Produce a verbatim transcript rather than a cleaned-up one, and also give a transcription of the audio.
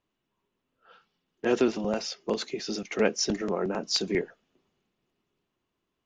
Nevertheless, most cases of Tourette syndrome are not severe.